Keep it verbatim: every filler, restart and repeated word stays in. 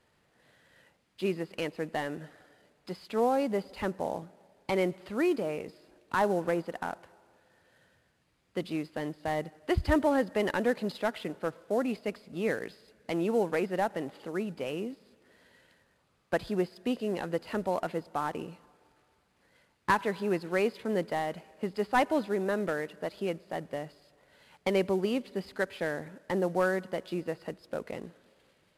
Jesus answered them, "Destroy this temple, and in three days I will raise it up." The Jews then said, "This temple has been under construction for forty-six years, and you will raise it up in three days?" But he was speaking of the temple of his body. After he was raised from the dead, his disciples remembered that he had said this, and they believed the scripture and the word that Jesus had spoken.